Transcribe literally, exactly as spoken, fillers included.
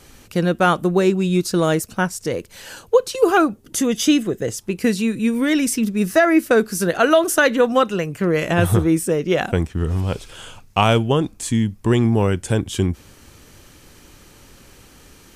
and about the way we utilise plastic. What do you hope to achieve with this? Because you, you really seem to be very focused on it, alongside your modelling career, it has to be said. Yeah. Thank you very much. I want to bring more attention